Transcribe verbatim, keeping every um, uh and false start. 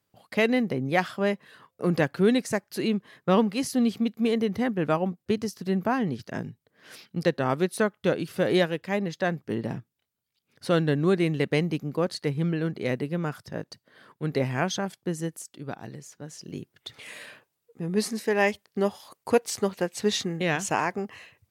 auch kennen, den Jahwe. Und der König sagt zu ihm, warum gehst du nicht mit mir in den Tempel? Warum betest du den Baal nicht an? Und der David sagt, ja, ich verehre keine Standbilder, sondern nur den lebendigen Gott, der Himmel und Erde gemacht hat und der Herrschaft besitzt über alles, was lebt. Wir müssen vielleicht noch kurz noch dazwischen ja. sagen,